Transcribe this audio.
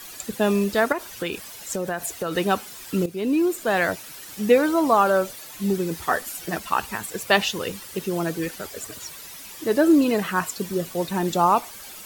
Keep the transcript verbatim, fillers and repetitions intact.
them directly. So that's building up maybe a newsletter. There's a lot of moving parts in a podcast, especially if you want to do it for a business. That doesn't mean it has to be a full-time job.